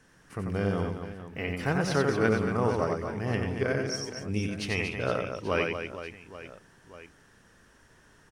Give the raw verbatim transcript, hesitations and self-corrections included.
from them, and kind of started letting them know, like, man, you guys need to change up. Like,